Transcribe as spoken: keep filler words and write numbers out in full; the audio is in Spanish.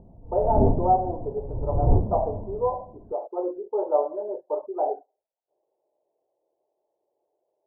Juega habitualmente de centrocampista ofensivo y su actual equipo es la Unión Esportiva Lecce.